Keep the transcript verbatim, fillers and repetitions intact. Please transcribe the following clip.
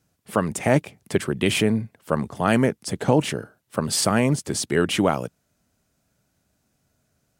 From tech to tradition, from climate to culture, from science to spirituality.